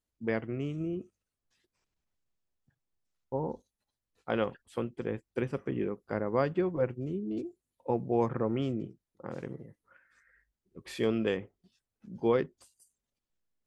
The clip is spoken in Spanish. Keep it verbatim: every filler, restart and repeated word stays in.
Bernini o... Ah, no, son tres, tres apellidos. Caravaggio, Bernini o Borromini. Madre mía. Opción D. Goethe